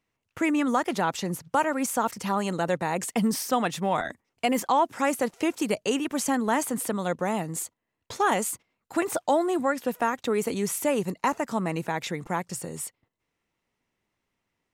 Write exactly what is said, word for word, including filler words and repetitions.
premium luggage options, buttery soft Italian leather bags, and so much more. And is all priced at fifty to eighty percent less than similar brands. Plus, Quince only works with factories that use safe and ethical manufacturing practices.